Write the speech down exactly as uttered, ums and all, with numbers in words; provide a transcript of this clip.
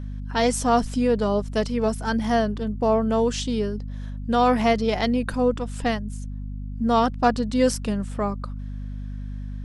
I saw Theodulf that he was unhelmed and bore no shield, nor had he any coat of fence, naught but a deerskin frock.